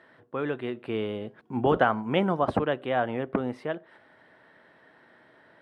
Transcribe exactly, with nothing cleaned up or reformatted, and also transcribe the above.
pueblo que, que bota menos basura que a nivel provincial.